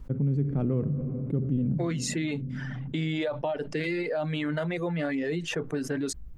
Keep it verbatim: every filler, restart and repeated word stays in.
con ese calor. ¿Qué opinas? Uy, sí. Y aparte, a mí un amigo me había dicho, pues de los